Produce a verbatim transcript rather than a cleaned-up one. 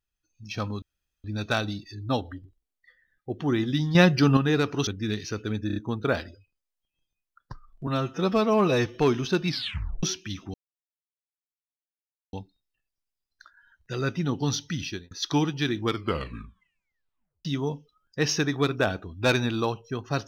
diciamo, di natali nobili. Oppure il lignaggio non era prospero, per dire esattamente il contrario. Un'altra parola è poi l'usatissimo cospicuo, dal latino conspicere, scorgere, guardare. Essere guardato, dare nell'occhio, farsi